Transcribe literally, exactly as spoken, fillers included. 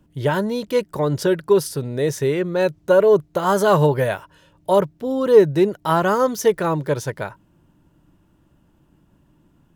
Yanni के concert को सुनने से मैं तरोताज़ा हो गया और पूरे दिन आराम से काम कर सका।